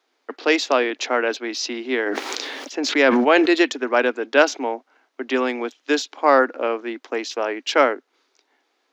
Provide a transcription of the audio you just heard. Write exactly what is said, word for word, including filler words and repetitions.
or place value chart as we see here. Since we have one digit to the right of the decimal, we're dealing with this part of the place value chart.